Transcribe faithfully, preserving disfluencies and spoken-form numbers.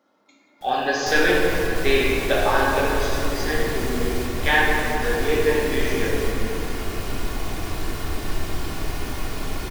On the seventh day, the alchemist said to me, "Can the Nathan